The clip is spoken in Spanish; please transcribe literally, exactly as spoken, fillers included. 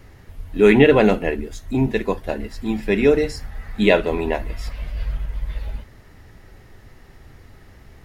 Lo inervan los nervios intercostales inferiores y abdominales.